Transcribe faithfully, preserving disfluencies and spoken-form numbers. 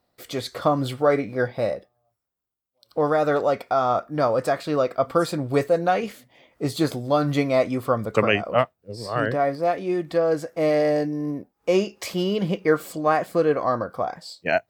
just comes right at your head. Or rather, like, uh, no, it's actually like a person with a knife is just lunging at you from the Somebody, crowd. Uh, so right. He dives at you, does an eighteen hit your flat-footed armor class. Yeah,